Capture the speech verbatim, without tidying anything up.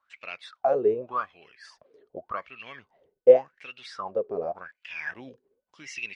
os pratos além do arroz. O próprio nome é a tradução da palavra curry, que significa